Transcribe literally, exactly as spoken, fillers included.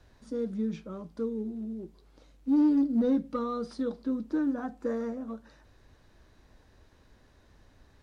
Ces vieux châteaux, il n'est pas sur toute la terre